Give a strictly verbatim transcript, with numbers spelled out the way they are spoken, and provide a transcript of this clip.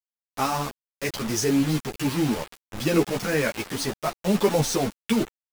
à être des ennemis pour toujours. Bien au contraire, et que c'est pas en commençant tôt